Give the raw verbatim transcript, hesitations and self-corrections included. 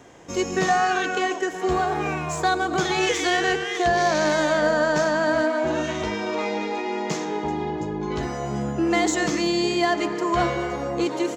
Tu pleures quelquefois, ça me brise le cœur. Mais je vis avec toi et tu